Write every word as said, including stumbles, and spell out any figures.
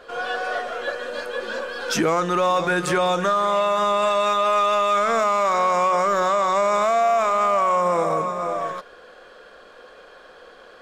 جان را به جانان